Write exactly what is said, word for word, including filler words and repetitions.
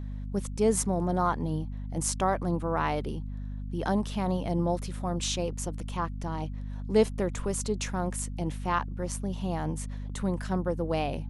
With dismal monotony and startling variety, the uncanny and multiform shapes of the cacti lift their twisted trunks and fat, bristly hands to encumber the way.